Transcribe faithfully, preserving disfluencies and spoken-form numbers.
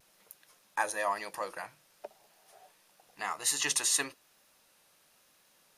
as they are in your program. Now, this is just a simple